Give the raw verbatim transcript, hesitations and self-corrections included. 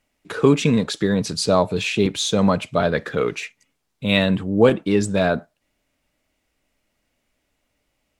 coaching experience itself is shaped so much by the coach. And what is that